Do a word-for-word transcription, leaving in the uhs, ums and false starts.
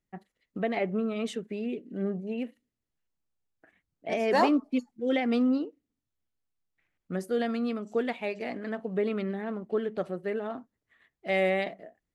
بني ادمين يعيشوا فيه نضيف. آه بالظبط. بنتي مسؤولة مني مسؤولة مني من كل حاجة، ان انا اخد بالي منها من كل تفاصيلها. آه